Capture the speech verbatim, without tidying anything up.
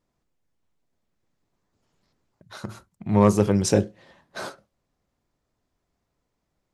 موظف المثال.